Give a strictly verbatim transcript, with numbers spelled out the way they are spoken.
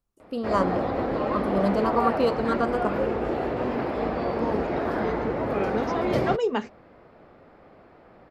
Finlandia. Aunque yo no entiendo cómo es que yo estoy matando acá. Pero no sabía, no me imagino.